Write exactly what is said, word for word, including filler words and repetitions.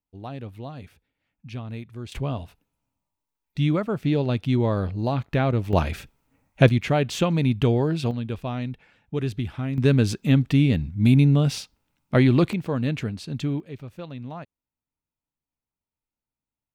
light of life. John eight, verse twelve. Do you ever feel like you are locked out of life? Have you tried so many doors only to find what is behind them is empty and meaningless? Are you looking for an entrance into a fulfilling life?